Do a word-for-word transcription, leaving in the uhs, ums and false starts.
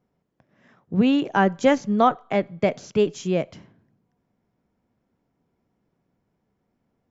We are just not at that stage yet.